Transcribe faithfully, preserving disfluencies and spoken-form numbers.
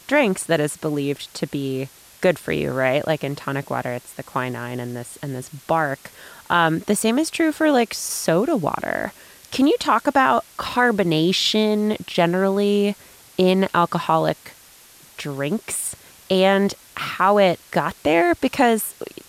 drinks that is believed to be good for you, right? Like in tonic water, it's the quinine and this and this bark. Um, the same is true for like soda water. Can you talk about carbonation generally in alcoholic drinks and how it got there? Because